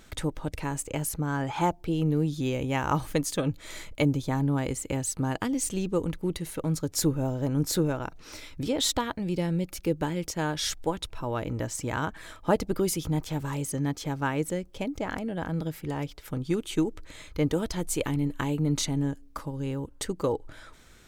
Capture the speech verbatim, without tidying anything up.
Tour-Podcast erstmal Happy New Year. Ja, auch wenn es schon Ende Januar ist, erstmal alles Liebe und Gute für unsere Zuhörerinnen und Zuhörer. Wir starten wieder mit geballter Sportpower in das Jahr. Heute begrüße ich Nadja Weise. Nadja Weise kennt der ein oder andere vielleicht von YouTube, denn dort hat sie einen eigenen Channel Choreo to go.